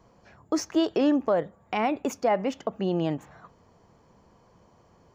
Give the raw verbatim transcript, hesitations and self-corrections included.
उसके इल्म पर एंड इस्टेब्लिश्ड ओपिनियंस